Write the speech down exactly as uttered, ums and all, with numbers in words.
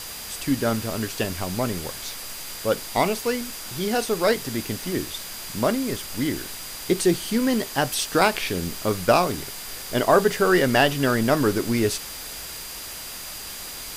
is too dumb to understand how money works. But honestly, he has a right to be confused. Money is weird. It's a human abstraction of value, an arbitrary imaginary number that we as